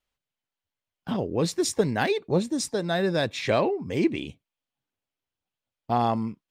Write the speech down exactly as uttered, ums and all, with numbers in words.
Oh, was this the night? Was this the night of that show? Maybe. Um,